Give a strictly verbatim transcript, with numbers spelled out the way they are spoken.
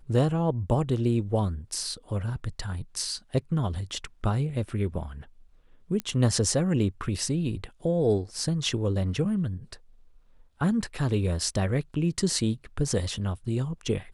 There are bodily wants or appetites acknowledged by everyone, which necessarily precede all sensual enjoyment, and carry us directly to seek possession of the object.